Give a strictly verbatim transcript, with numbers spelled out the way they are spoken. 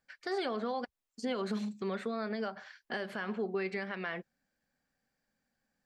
但是有时候我感觉，其实有时候怎么说呢？那个呃，返璞归真还蛮